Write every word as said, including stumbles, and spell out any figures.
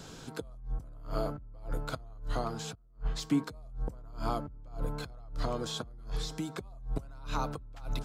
Speak up when I hop out the cut, I promise. Speak up when I hop out the cut, I promise. Speak up when I hop about the